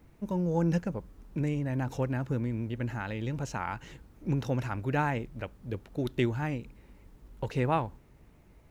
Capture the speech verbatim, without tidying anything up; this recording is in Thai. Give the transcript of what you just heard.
กังวลถ้าเกิดแบบในในอนาคตนะเผื่อมึงมีปัญหาอะไรเรื่องภาษามึงโทรมาถามกูได้แบบเดี๋ยวกูติวให้โอเคเปล่า